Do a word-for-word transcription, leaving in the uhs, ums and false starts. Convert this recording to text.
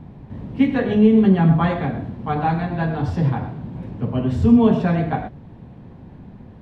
Kita ingin menyampaikan pandangan dan nasihat kepada semua syarikat